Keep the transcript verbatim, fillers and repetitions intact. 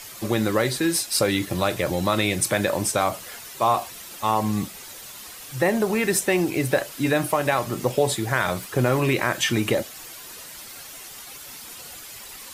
win the races, so you can like get more money and spend it on stuff. But um, then the weirdest thing is that you then find out that the horse you have can only actually get